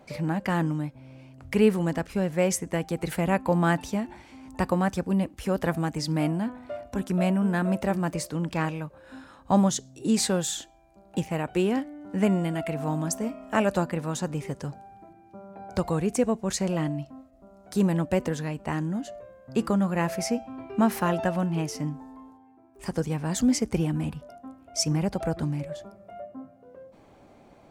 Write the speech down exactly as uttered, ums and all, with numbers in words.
συχνά κάνουμε. Κρύβουμε τα πιο ευαίσθητα και τρυφερά κομμάτια, τα κομμάτια που είναι πιο τραυματισμένα, προκειμένου να μην τραυματιστούν κι άλλο. Όμως ίσως η θεραπεία δεν είναι να κρυβόμαστε, αλλά το ακριβώς αντίθετο. Το κορίτσι από πορσελάνη. Κείμενο Πέτρος Γαϊτάνος, εικονογράφηση Μαφάλτα Βον Χέσεν. Θα το διαβάσουμε σε τρία μέρη. Σήμερα το πρώτο μέρος.